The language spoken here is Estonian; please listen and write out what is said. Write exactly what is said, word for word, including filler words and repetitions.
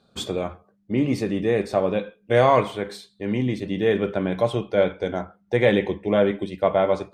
otsustada, millised ideed saavad reaalsuseks ja millised ideed võtame kasutajatena tegelikult tulevikus igapäevaselt